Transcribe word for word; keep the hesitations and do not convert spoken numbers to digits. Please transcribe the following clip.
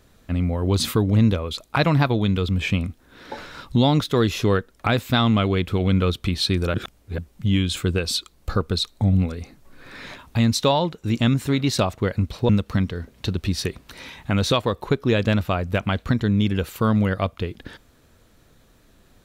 anymore was for Windows. I don't have a Windows machine. Long story short, I found my way to a Windows P C that I use for this purpose only. I installed the M three D software and plugged in the printer to the P C. And the software quickly identified that my printer needed a firmware update.